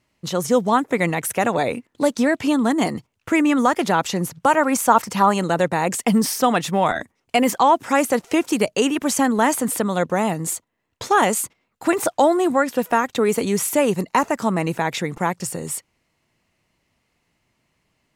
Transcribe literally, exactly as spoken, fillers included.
you'll want for your next getaway, like European linen, premium luggage options, buttery soft Italian leather bags, and so much more. And is all priced at fifty to eighty percent less than similar brands. Plus, Quince only works with factories that use safe and ethical manufacturing practices.